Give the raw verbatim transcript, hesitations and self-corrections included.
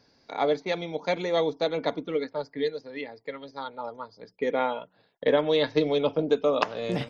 a ver si a mi mujer le iba a gustar el capítulo que estaba escribiendo ese día. Es que no pensaba en nada más. Es que era, era muy así, muy inocente todo. Eh,